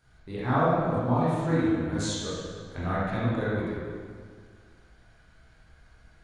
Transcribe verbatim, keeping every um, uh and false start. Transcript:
The hour of my freedom has struck, and I cannot go with you.